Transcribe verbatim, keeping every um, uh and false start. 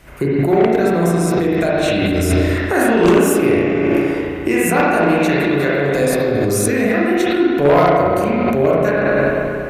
Foi contra as nossas expectativas. Mas o lance é, exatamente aquilo que acontece com você realmente não importa. O que importa